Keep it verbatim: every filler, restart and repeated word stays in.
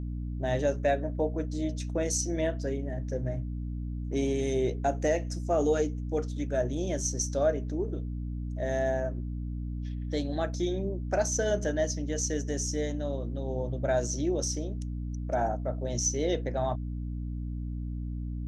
né? Já pega um pouco de, de conhecimento aí, né, também. E até que tu falou aí de Porto de Galinhas, essa história e tudo, é, tem uma aqui em Pra Santa, né? Se um dia vocês descerem no, no, no Brasil, assim, para conhecer, pegar uma